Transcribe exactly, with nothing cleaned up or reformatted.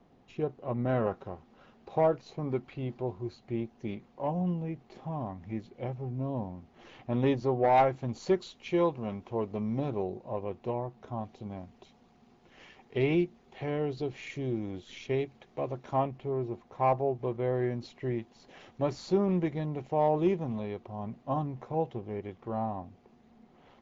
America parts from the people who speak the only tongue he's ever known, and leads a wife and six children toward the middle of a dark continent. Eight pairs of shoes, shaped by the contours of cobbled Bavarian streets, must soon begin to fall evenly upon uncultivated ground.